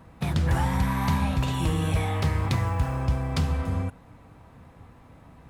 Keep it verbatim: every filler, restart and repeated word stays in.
right here.